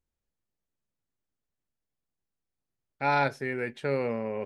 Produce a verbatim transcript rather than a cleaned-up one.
Ah, sí, de hecho,